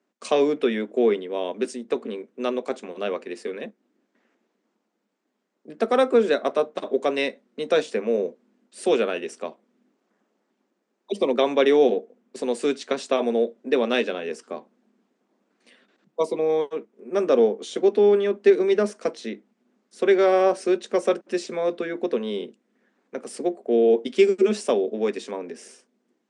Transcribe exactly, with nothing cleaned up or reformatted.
買うという行為には別に特に何の価値もないわけですよね。で宝くじで当たったお金に対してもそうじゃないですか。人の頑張りをその数値化したものではないじゃないですか。まあ、そのなんだろう、仕事によって生み出す価値、それが数値化されてしまうということになんかすごくこう息苦しさを覚えてしまうんです。